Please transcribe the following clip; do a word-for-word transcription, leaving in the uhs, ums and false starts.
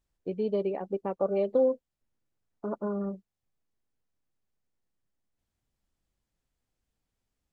Jadi dari aplikatornya itu uh, uh,